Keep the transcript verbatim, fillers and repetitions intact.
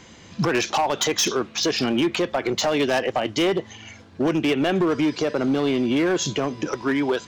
British politics or position on UKIP. I can tell you that if I did, wouldn't be a member of UKIP in a million years. Don't agree with